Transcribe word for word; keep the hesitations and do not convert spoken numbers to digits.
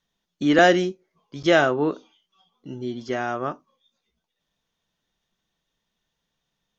irari ryabo ntiryaba